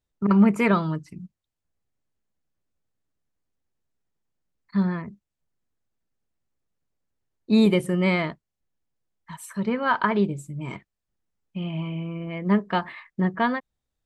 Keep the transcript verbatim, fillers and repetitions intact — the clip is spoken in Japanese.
まあ、もちろん、もちろん。はい。いいですね。あ、それはありですね。えー、なんか、なかなか